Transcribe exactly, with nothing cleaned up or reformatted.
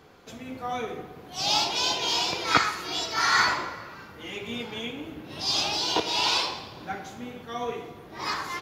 लक्ष्मीकाल एगी mean लक्ष्मीकाल